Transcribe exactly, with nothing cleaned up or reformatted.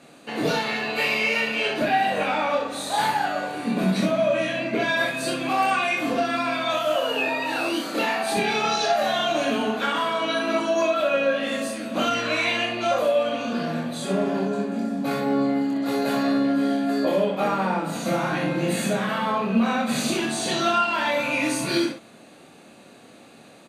Found my future lies.